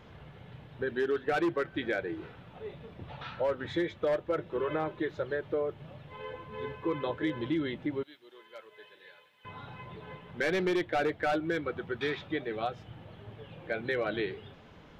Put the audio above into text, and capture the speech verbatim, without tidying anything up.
में बेरोजगारी बढ़ती जा रही है और विशेष तौर पर कोरोना के समय तो जिनको नौकरी मिली हुई थी वो भी बेरोजगार होते चले जा रहे हैं। मैंने मेरे कार्यकाल में मध्य प्रदेश के निवास करने वाले